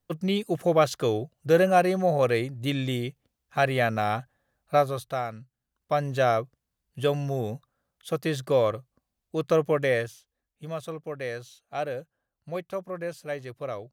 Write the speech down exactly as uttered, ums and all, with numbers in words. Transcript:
भारतनि उपवासखौ दोरोङारि महरै दिल्ली, हारियाणा, राजस्थान, पान्जाब, जम्मू, छत्तीसगढ़, उत्तर प्रदेश, हिमाचल प्रदेश आरो मध्य प्रदेश रायजोफोराव